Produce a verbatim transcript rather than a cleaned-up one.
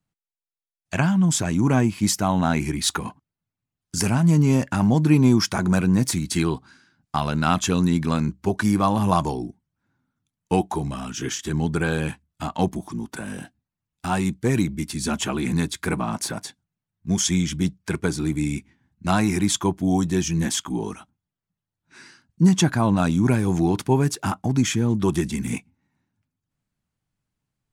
Ráno sa Juraj chystal na ihrisko. Zranenie a modriny už takmer necítil, ale náčelník len pokýval hlavou. Oko máš ešte modré a opuchnuté. Aj pery by ti začali hneď krvácať. Musíš byť trpezlivý, na ihrisko pôjdeš neskôr. Nečakal na Jurajovú odpoveď a odišiel do dediny.